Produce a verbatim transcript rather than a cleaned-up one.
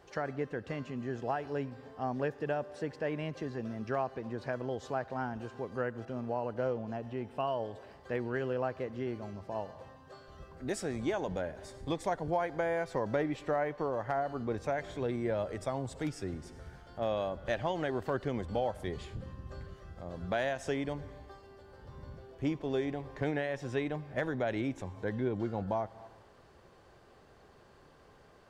Try to get their tension just lightly, um, lift it up six to eight inches and then drop it and just have a little slack line, just what Greg was doing a while ago. When that jig falls, they really like that jig on the fall. This is a yellow bass. Looks like a white bass or a baby striper or a hybrid, but it's actually uh, its own species. Uh, at home they refer to them as barfish. Uh, bass eat them, people eat them, coon asses eat them, everybody eats them. They're good. We're gonna box